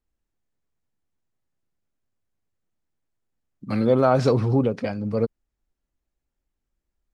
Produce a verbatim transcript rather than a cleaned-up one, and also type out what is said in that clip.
ما انا ده اللي عايز اقوله لك يعني.